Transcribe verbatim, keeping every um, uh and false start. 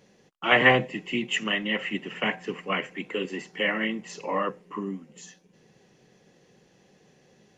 I had to teach my nephew the facts of life because his parents are prudes.